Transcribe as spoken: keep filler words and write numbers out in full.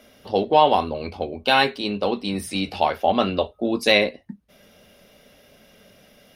土瓜灣龍圖街見到電視台訪問六姑姐